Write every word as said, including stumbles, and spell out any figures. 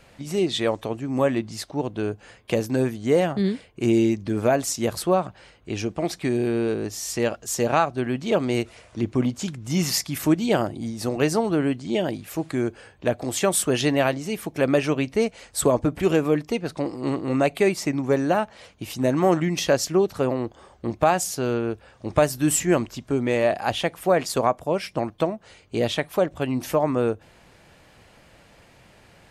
disais, j'ai entendu moi les discours de Cazeneuve hier mmh. et de Valls hier soir, et je pense que c'est, c'est rare de le dire, mais les politiques disent ce qu'il faut dire. Ils ont raison de le dire. Il faut que la conscience soit généralisée. Il faut que la majorité soit un peu plus révoltée, parce qu'on on, on accueille ces nouvelles-là et finalement l'une chasse l'autre et on, on passe, euh, on passe dessus un petit peu. Mais à chaque fois, elles se rapprochent dans le temps et à chaque fois, elles prennent une forme euh,